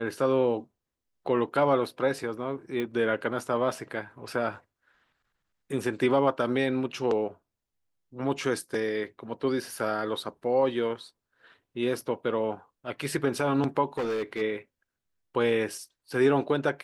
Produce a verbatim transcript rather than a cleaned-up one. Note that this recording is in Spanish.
el Estado colocaba los precios, ¿no? Y de la canasta básica, o sea, incentivaba también mucho, mucho, este, como tú dices, a los apoyos y esto, pero aquí sí pensaron un poco de que, pues, se dieron cuenta